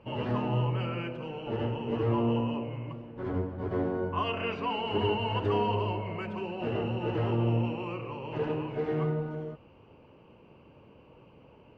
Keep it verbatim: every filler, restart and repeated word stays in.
Argentum